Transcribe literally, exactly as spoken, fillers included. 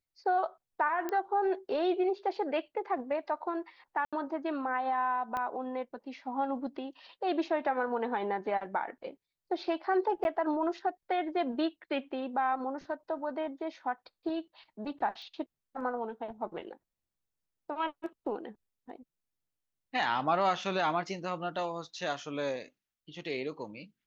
So তার যখন এই জিনিসটা সে দেখতে থাকবে, তখন তার মধ্যে যে মায়া বা অন্যের প্রতি সহানুভূতি, এই বিষয়টা আমার মনে হয় না যে আর বাড়বে। তো সেখান থেকে তার মনুষ্যত্বের যে বিকৃতি বা মনুষ্যত্ব বোধের যে সঠিক বিকাশ, সেটা আমার মনে হয় হবে না। তোমার কি মনে হয়? হ্যাঁ, আমারও আসলে আমার চিন্তা ভাবনাটাও হচ্ছে আসলে কিছুটা এরকমই।